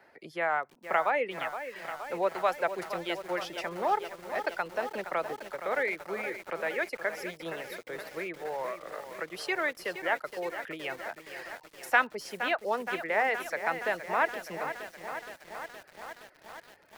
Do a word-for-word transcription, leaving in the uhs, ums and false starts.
я права или нет. Вот у вас, допустим, есть больше, чем норм, это контентный продукт, который вы продаете как за единицу, то есть вы его продюсируете для какого-то клиента. Сам по себе он является контент-маркетингом.